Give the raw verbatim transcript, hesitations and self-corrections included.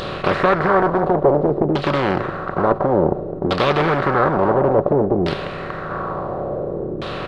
అసాధ్యం అనిపించే పని చేసేటప్పుడు నాకు ఉదాహరించిన నిలబడి నచ్చి ఉంటుంది.